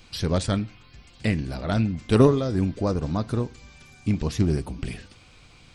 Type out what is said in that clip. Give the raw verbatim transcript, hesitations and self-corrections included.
se basan en la gran trola de un cuadro macro imposible de cumplir.